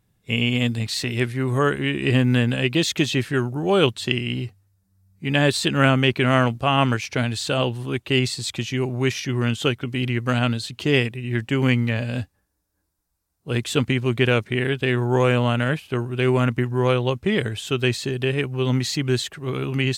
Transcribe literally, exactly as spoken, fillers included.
And they say, have you heard? And then I guess because if you're royalty, you're not sitting around making Arnold Palmer's trying to solve the cases because you wish you were Encyclopedia Brown as a kid. You're doing, uh, like some people get up here, they're royal on Earth, or they want to be royal up here. So they said, hey, well, let me see this, let me